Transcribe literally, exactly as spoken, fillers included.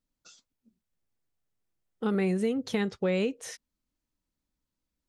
Amazing. Can't wait.